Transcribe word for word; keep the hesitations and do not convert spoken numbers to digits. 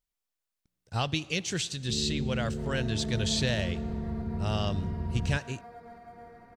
I'll be interested to see what our friend is going to say. Um, he, he